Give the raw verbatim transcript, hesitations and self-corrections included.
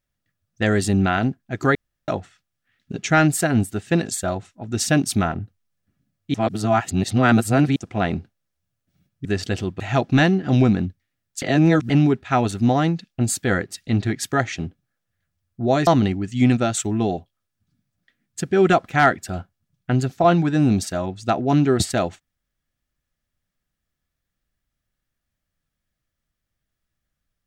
There is in man a great self that transcends the finite self of the sense man. The plane. This little book help men and women to bring their inward powers of mind and spirit into expression, wise harmony with universal law, to build up character, and to find within themselves that wondrous self.